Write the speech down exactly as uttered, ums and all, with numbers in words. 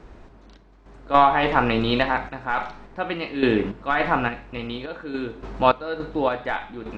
ก็ให้ทำในนี้นะครับนะครับถ้าเป็นอย่างอื่นก็ให้ทำในนี้ก็คือมอเตอร์ทุกตัวจะหยุด